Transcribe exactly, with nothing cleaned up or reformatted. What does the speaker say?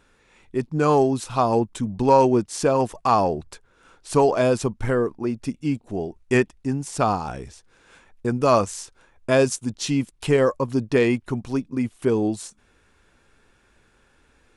It knows how to blow itself out so as apparently to equal it in size, and thus, as the chief care of the day completely fills